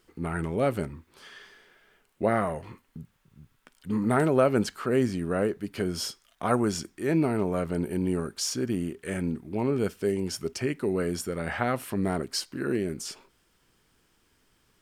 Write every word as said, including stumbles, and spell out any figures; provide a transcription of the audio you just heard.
nine eleven. Wow. nine eleven's crazy, right? Because I was in nine eleven in New York City, and one of the things, the takeaways that I have from that experience